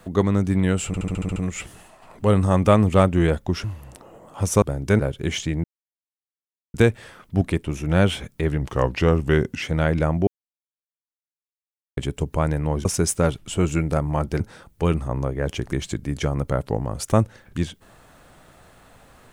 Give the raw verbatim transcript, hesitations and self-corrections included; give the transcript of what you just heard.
Programını dinliyorsunuz. Barınhan'dan radyoya kuş. Hasan Bendener eşliğinde Buket Uzuner, Evrim Kavcar ve Şenay Lambo Tophane Noise Sesler sözlüğünden Madden Barınhan'la gerçekleştirdiği canlı performanstan bir